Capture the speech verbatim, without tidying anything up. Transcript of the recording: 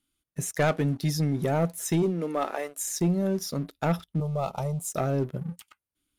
Es gab in diesem Jahr zehn Nummer-eins-Singles und acht Nummer-eins-Alben.